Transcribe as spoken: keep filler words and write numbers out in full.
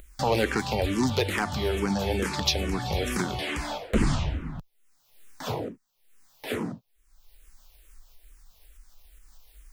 when they're cooking, a little bit happier when they're in their kitchen and working with food.